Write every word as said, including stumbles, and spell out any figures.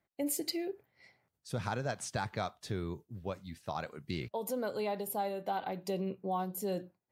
Institute. So how did that stack up to what you thought it would be? Ultimately, I decided that I didn't want to